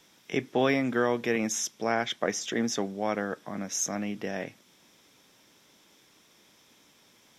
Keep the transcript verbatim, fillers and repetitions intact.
A boy and girl getting splashed by streams of water on a sunny day.